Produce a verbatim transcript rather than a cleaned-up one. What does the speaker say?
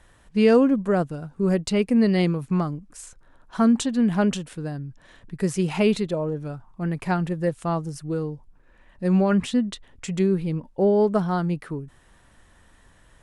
The older brother, who had taken the name of Monks, hunted and hunted for them because he hated Oliver on account of their father's will, and wanted to do him all the harm he could.